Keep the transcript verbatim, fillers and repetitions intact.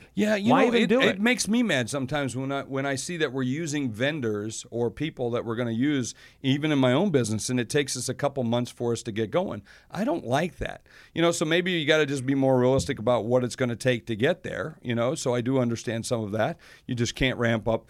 Yeah, you Why know, even it, do it? It makes me mad sometimes when I when I see that we're using vendors or people that we're going to use even in my own business, and it takes us a couple months for us to get going. I don't like that. You know, so maybe you got to just be more realistic about what it's going to take to get there, you know, so I do understand some of that. You just can't ramp up.